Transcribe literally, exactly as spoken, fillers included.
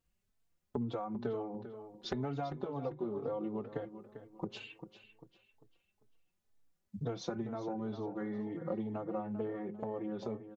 तुम जानते हो सिंगर, जानते हो मतलब कोई हॉलीवुड के कुछ कुछ जैसे सेलिना गोमेज हो गई, अरीना ग्रांडे और ये सब।